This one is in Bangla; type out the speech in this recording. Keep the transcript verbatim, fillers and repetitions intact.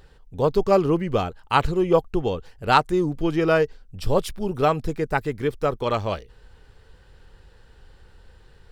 গতকাল রবিবার আঠারোই অক্টোবর রাতে উপজেলার ঝযপুর গ্রাম থেকে তাকে গ্রেফতার করা হয়